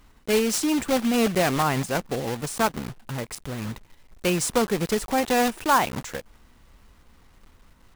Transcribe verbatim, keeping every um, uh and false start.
"They seem to have made their minds up all of a sudden," I explained. "They spoke of it as quite a flying trip."